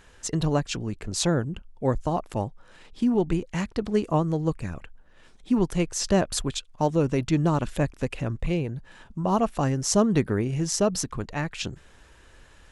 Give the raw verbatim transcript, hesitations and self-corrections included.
is intellectually concerned or thoughtful, he will be actively on the lookout. He will take steps which, although they do not affect the campaign, modify in some degree his subsequent action.